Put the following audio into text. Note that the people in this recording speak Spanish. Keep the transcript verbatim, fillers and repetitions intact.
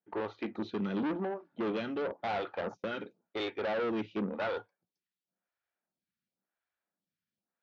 constitucionalismo, llegando a alcanzar el grado de general.